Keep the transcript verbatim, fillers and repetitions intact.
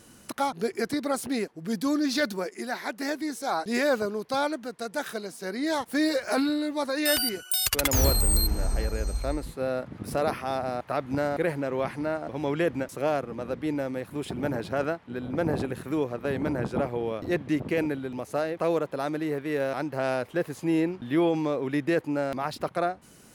يتم رسميا وبدون جدوى إلى حد هذه الساعة. لهذا نطالب بالتدخل السريع في الوضعية هذه. أنا مواطن من حي الرياض الخامس، بصراحة تعبنا كرهنا رواحنا، هم أولادنا صغار ماذا بينا ما ياخذوش المنهج هذا، المنهج اللي خذوه هذا منهج راهو يدي كان للمصائب. طورت العملية هذه عندها ثلاث سنين، اليوم وليداتنا ما عادش تقرأ.